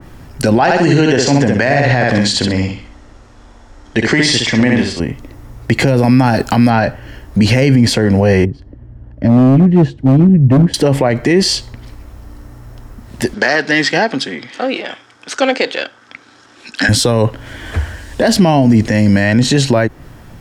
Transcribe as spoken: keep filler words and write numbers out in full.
the likelihood that something bad happens to me decreases tremendously because I'm not I'm not behaving certain ways. And when you just when you do stuff like this, th- bad things can happen to you. Oh yeah, it's gonna catch up. And so that's my only thing, man. It's just like